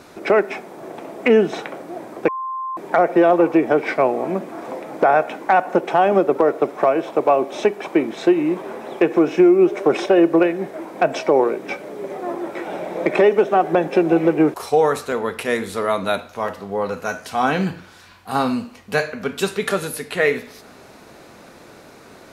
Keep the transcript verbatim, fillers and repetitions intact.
The church is, the archaeology has shown that at the time of the birth of Christ, about six B C, it was used for stabling and storage. A cave is not mentioned in the New Testament. Of course there were caves around that part of the world at that time, um, that, but just because it's a cave